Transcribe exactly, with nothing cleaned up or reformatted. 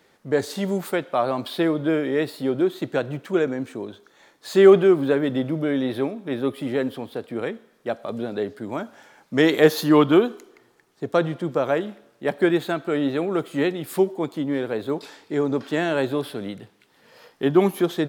Ben, si vous faites par exemple C O deux et S I O deux, ce n'est pas du tout la même chose. C O deux, vous avez des doubles liaisons, les oxygènes sont saturés, il n'y a pas besoin d'aller plus loin, mais S I O deux, ce n'est pas du tout pareil, il n'y a que des simples liaisons, l'oxygène, il faut continuer le réseau, et on obtient un réseau solide. Et donc sur ces